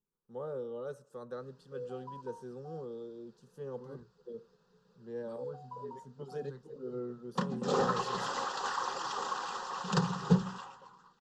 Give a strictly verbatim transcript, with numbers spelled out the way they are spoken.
Moi, euh, voilà, ça te fait un dernier petit match de rugby de la saison euh, qui fait un peu. Ouais. euh, mais euh, Bah, moi, j'ai c'est pour ça exploser que les poules j'accepte. le, le cinq juin.